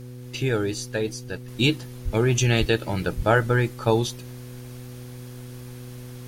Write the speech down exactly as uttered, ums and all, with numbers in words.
Theory states that it originated on the Barbary Coast.